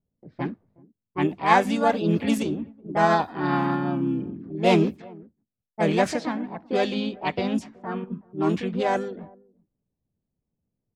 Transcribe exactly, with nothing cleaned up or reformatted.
Fine. And as you are increasing the um, length, the relaxation actually attains some non-trivial